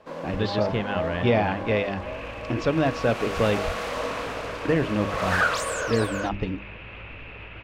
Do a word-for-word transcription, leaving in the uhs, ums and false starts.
I this just, just came out, right? Yeah, yeah, yeah. And some of that stuff, it's like, there's no class. There's nothing.